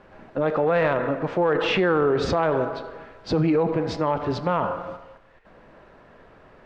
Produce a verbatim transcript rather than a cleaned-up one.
And like a lamb before its shearer is silent, so he opens not his mouth.